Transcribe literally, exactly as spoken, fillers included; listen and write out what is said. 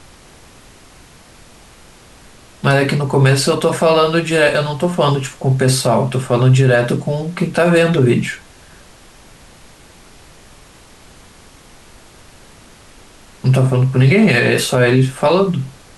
Mas é que no começo eu tô falando direto, eu não tô falando tipo com o pessoal, eu tô falando direto com quem tá vendo o vídeo. Não tá falando com ninguém, é só ele falando.